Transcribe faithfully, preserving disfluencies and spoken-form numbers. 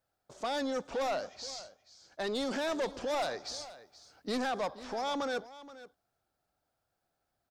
Find your place. And you have a place. You have a prominent